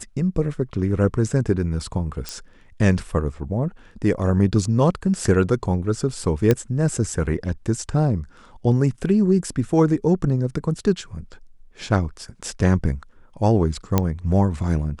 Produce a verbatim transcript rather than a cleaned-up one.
imperfectly represented in this Congress. And furthermore, the Army does not consider the Congress of Soviets necessary at this time, only three weeks before the opening of the Constituent. Shouts and stamping, always growing more violent.